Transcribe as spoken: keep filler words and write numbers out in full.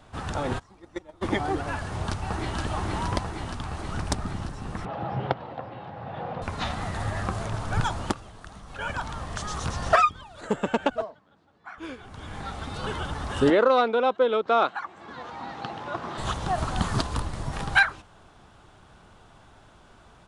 Sigue rodando la pelota.